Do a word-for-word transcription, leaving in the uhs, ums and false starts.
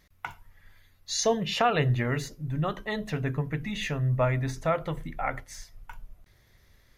Some challengers do not enter the competition by the start of the acts.